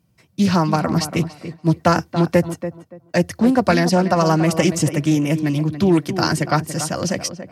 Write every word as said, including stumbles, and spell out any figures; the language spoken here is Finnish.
Ihan varmasti, mutta, mutta et, et kuinka paljon se on tavallaan meistä itsestä kiinni, että me niinku tulkitaan se katse sellaiseksi